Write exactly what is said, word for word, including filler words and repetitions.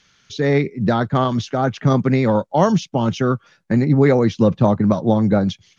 dot com, Scotch Company, or arms sponsor. And we always love talking about long guns.